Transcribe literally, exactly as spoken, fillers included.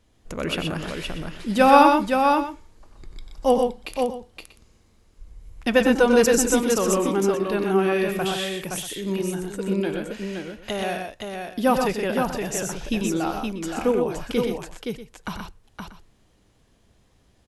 vad du känner, vad du känner. Ja, ja. Och, och. Jag vet inte om det är specifikt solo, men den har jag ju färskt i minnet nu. Jag tycker att det är så himla tråkigt att